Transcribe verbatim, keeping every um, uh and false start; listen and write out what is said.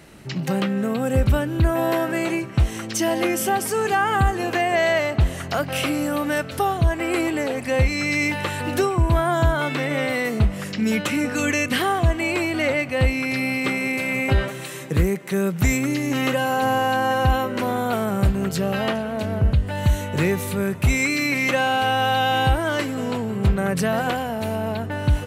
बन्नो रे बन्नो मेरी चली ससुराल वे, अखियों में पानी ले गई दुआ में, मीठी गुड़धानी ले गई रे कबीरा मान जा रे फकीरा यूं न जा।